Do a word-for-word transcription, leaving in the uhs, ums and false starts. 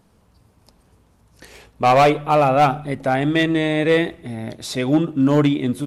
Ba bai, hala da, eta hemen ere, eh, segun nori entzuten